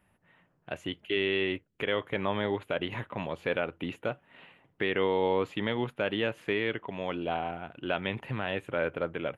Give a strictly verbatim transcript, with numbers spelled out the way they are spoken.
Así que creo que no me gustaría como ser artista, pero sí me gustaría ser como la, la mente maestra detrás del